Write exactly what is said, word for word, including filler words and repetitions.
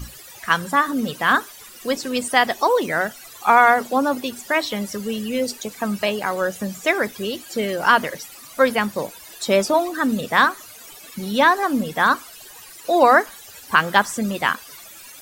감사합니다, which we said earlier, are one of the expressions we use to convey our sincerity to others. For example, 죄송합니다, 미안합니다, or 반갑습니다.